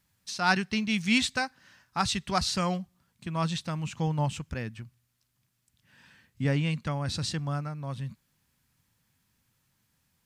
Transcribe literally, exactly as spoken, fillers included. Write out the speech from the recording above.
necessário, tendo em vista a situação que nós estamos com o nosso prédio. E aí, então, essa semana, nós